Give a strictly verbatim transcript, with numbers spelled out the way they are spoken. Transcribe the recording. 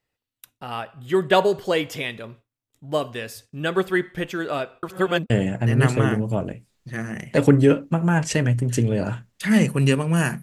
Uh, your double play tandem. Love this. Number three pitcher. Uh, Thurman. เอออันนี้ไม่เคยรู้มาก่อนเลยใช่แต่คนเยอะมากๆใช่ไหมจริงๆเลยเหรอใช่คนเยอะมาก